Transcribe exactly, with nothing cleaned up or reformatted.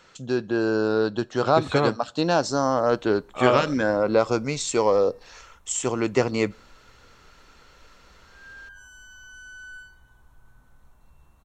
de, de, de C'est Thuram que de ça. Martinez, hein. De- Ah, Thuram euh, l'a remis sur, euh, sur le dernier